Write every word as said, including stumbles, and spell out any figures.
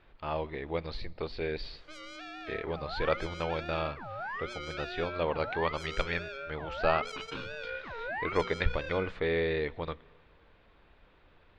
Ah, ok, bueno, sí, entonces, eh, bueno, Cerati es una buena recomendación. La verdad que, bueno, a mí también me gusta el rock en español. Fue, bueno,